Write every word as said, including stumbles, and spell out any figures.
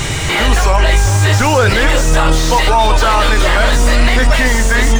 Do something. Do it, nigga. Fuck wrong with y'all niggas, man. Hit King D.